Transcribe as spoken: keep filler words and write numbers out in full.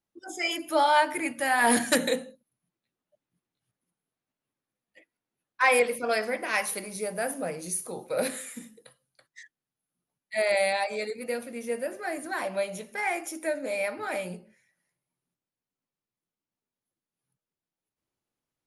Você é hipócrita. Aí ele falou: "É verdade, feliz dia das mães, desculpa". É, aí ele me deu feliz dia das mães. Uai, mãe de pet também é mãe.